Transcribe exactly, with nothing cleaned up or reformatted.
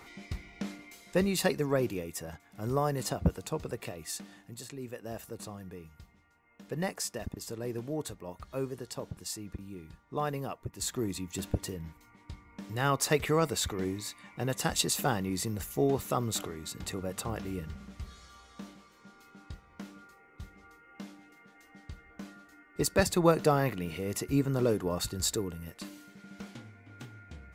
Then you take the radiator and line it up at the top of the case and just leave it there for the time being. The next step is to lay the water block over the top of the C P U, lining up with the screws you've just put in. Now take your other screws and attach this fan using the four thumb screws until they're tightly in. It's best to work diagonally here to even the load whilst installing it.